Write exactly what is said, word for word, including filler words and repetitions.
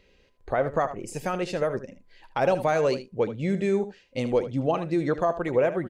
Private property. It's the foundation of everything. I don't violate what you do and what you want to do, your property, whatever.